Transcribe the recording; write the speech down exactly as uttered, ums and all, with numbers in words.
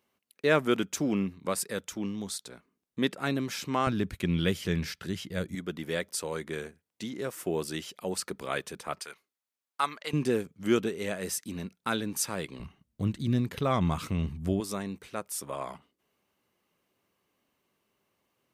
Er würde tun, was er tun musste. Mit einem schmallippigen Lächeln strich er über die Werkzeuge, die er vor sich ausgebreitet hatte. Am Ende würde er es ihnen allen zeigen und ihnen klarmachen, wo sein Platz war.